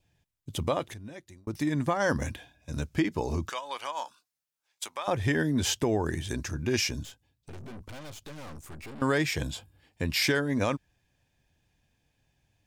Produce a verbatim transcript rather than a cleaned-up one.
It's about connecting with the environment and the people who call it home. It's about hearing the stories and traditions that have been passed down for generations and sharing un-